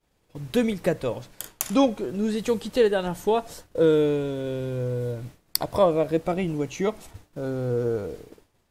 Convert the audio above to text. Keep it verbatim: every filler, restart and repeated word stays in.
en deux mille quatorze. Donc nous étions quittés la dernière fois euh, après avoir réparé une voiture. Euh,